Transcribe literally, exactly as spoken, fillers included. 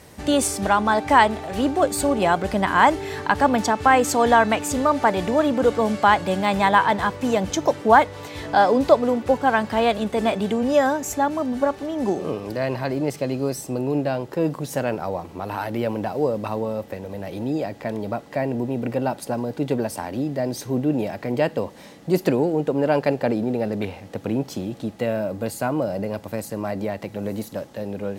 Saintis meramalkan ribut suria berkenaan akan mencapai solar maksimum pada dua ribu dua puluh empat dengan nyalaan api yang cukup kuat uh, untuk melumpuhkan rangkaian internet di dunia selama beberapa minggu. Hmm, dan hal ini sekaligus mengundang kegusaran awam. Malah ada yang mendakwa bahawa fenomena ini akan menyebabkan bumi bergelap selama tujuh belas hari dan suhu dunia akan jatuh. Justru untuk menerangkan kali ini dengan lebih terperinci, kita bersama dengan Profesor Madya Teknologis Doktor Nurul